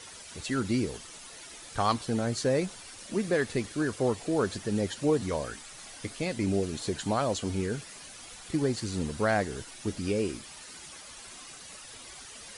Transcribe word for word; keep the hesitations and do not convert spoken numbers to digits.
It's your deal. Thompson, I say, we'd better take three or four quarts at the next wood yard. It can't be more than six miles from here. Two aces and a bragger with the aid.